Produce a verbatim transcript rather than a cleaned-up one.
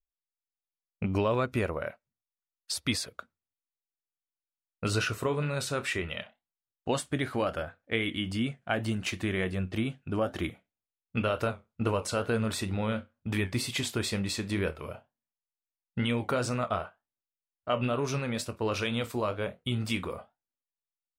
Глава первая. Список. Зашифрованное сообщение. Пост перехвата эй и ди один четыре один три два три. Дата двадцатое ноль седьмое две тысячи сто семьдесят девятого. Не указано А. Обнаружено местоположение флага «Индиго».